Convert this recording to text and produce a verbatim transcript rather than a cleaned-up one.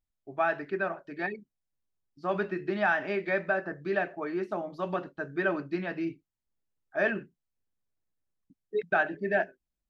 وبعد كده رحت جاي ظابط الدنيا عن ايه، جايب بقى تتبيله كويسه ومظبط التتبيله والدنيا دي. حلو. بعد كده